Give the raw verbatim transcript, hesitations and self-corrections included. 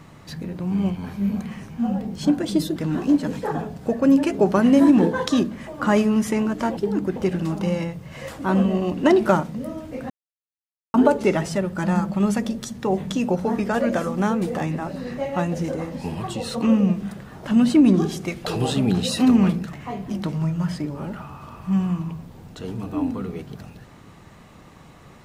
ですけれども、うん、心肺指数でもいいんじゃないかな。ここに結構晩年にも大きい海運線が立ちまくってるので、あの何か頑張ってらっしゃるからこの先きっと大きいご褒美があるだろうなみたいな感じで、マジですか、うん、楽しみにして楽しみにしてた方がいいんだ、うん、いいと思いますよ。うん、じゃあ今頑張るべきなんだ。